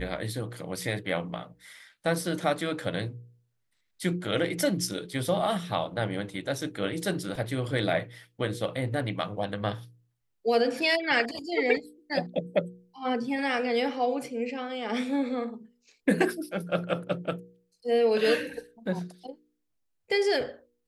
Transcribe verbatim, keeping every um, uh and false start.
啊，哎，就可我现在比较忙，但是他就可能就隔了一阵子就说啊好，那没问题，但是隔了一阵子他就会来问说，哎，那你忙完了吗？我的天呐，这这人是啊，天呐，感觉毫无情商呀！对，我觉得，但是